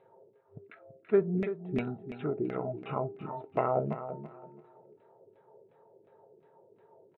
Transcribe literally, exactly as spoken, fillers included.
The Nickname Studio House is found.